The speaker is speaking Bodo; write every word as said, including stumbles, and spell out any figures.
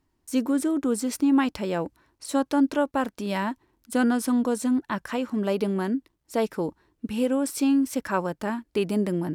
जिगुजौ द'जिस्नि मायथाइयाव, स्वतन्त्र पार्टीआ जनसंघजों आखाइ हमलायदोंमोन, जायखौ भैरों सिंह शेखावतआ दैदेनदोंमोन।